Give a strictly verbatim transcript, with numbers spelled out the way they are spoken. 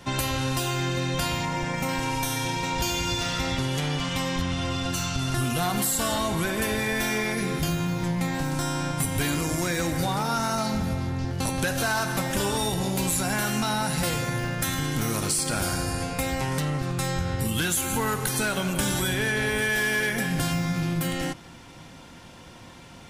I'm sorry, I've been away a while. I bet that my clothes and my hair are out of style. This work that I'm doing